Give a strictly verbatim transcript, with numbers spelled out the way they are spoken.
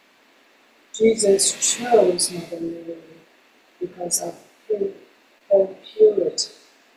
Jesus chose Mother Mary because of her purity.